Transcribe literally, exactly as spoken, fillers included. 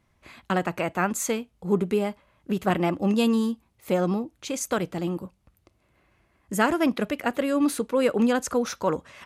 ale také tanci, hudbě, výtvarném umění, filmu či storytellingu. Zároveň Tropic Atrium supluje uměleckou školu